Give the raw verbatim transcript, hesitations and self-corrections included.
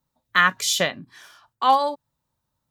action. Oh,